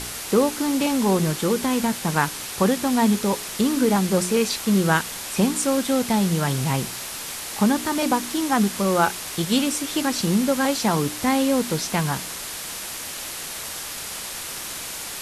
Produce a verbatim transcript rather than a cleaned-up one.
同訓連合の状態だったが、ポルトガルとイングランド正式には戦争状態にはいない。このためバッキンガム公はイギリス東インド会社を訴えようとしたが、